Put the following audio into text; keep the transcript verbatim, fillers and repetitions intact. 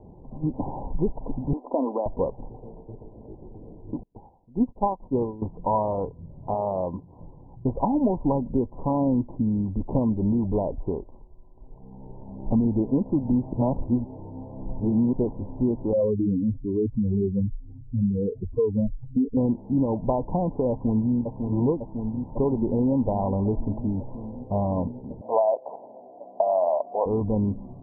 Just, just kind of wrap up. These talk shows are, um, it's almost like they're trying to become the new black church. I mean, they introduce us, they use us for spirituality and inspirationalism in the, the program. And, you know, by contrast, when you, when you look, when you go to the A M dial and listen to um, black uh, or urban